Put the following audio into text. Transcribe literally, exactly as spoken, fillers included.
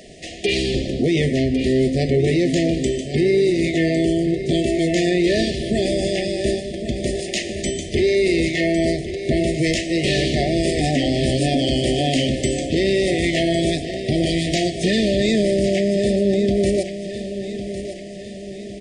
Where you from, girl? Tell me where you from. Hey, girl, tell me where you from. Hey, girl, come with me, come on. Hey, girl, I wanna talk to you.